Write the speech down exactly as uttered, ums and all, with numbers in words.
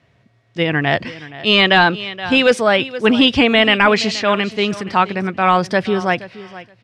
The internet. the internet. And, um, and um, he was like, he was when like, he came in and I was just showing him things and talking to him about all this stuff, he was like,